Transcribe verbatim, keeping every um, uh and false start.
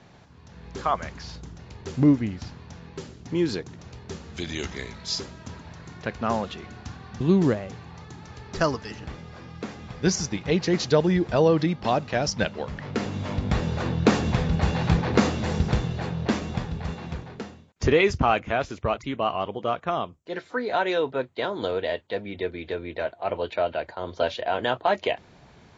Comics. Movies. Music. Video games. Technology. Blu-ray. Television. This is the H H W L O D Podcast Network. Today's podcast is brought to you by Audible dot com. Get a free audiobook download at w w w dot audible trial dot com slash out now podcast.